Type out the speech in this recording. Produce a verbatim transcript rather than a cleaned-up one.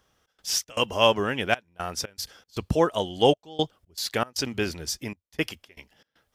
StubHub, or any of that nonsense. Support a local Wisconsin business in Ticket King.